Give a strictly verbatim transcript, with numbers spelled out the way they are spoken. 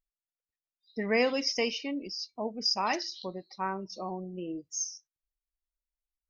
The railway station is oversized for the town's own needs.